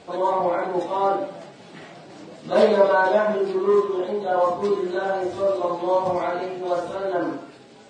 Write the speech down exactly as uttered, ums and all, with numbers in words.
الله عنه قال: بينما نحن جلوس عند رسول الله صلى الله عليه وسلم